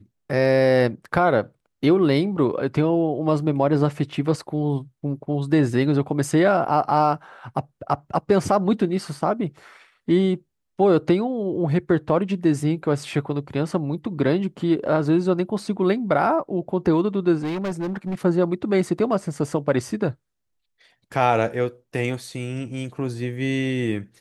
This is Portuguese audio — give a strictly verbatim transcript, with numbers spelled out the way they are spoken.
É, cara, eu lembro, eu tenho umas memórias afetivas com, com, com os desenhos. Eu comecei a, a, a, a, a pensar muito nisso, sabe? E, pô, eu tenho um, um repertório de desenho que eu assistia quando criança muito grande que às vezes eu nem consigo lembrar o conteúdo do desenho, mas lembro que me fazia muito bem. Você tem uma sensação parecida? Cara, eu tenho sim, e inclusive.